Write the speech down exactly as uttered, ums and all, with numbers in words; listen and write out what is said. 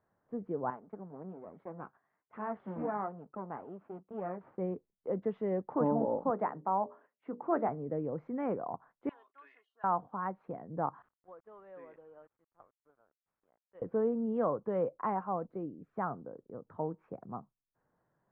自己玩这个模拟人生啊，它需要你购买一些 D L C， 呃，就是扩充、哦、扩展包，去扩展你的游戏内容，这个都是需要花钱的。我就为我的游戏投资了钱。对，所以你有对爱好这一项的有投钱吗？